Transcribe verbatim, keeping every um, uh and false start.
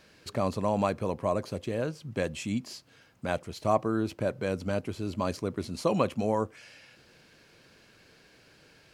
Discounts on all MyPillow products such as bed sheets, mattress toppers, pet beds, mattresses, my slippers, and so much more.